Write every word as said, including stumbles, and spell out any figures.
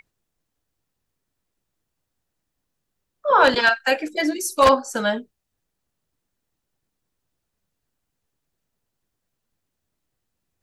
Olha, até que fez um esforço, né?